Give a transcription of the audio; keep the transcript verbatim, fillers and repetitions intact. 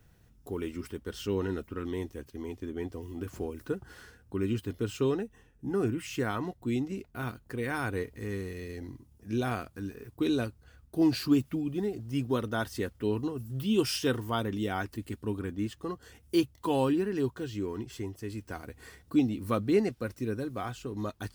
con le giuste persone naturalmente, altrimenti diventa un default, con le giuste persone noi riusciamo quindi a creare eh, la, quella consuetudine di guardarsi attorno, di osservare gli altri che progrediscono e cogliere le occasioni senza esitare. Quindi va bene partire dal basso, ma